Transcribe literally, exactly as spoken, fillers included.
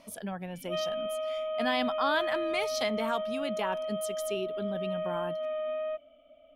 and organizations, and I am on a mission to help you adapt and succeed when living abroad.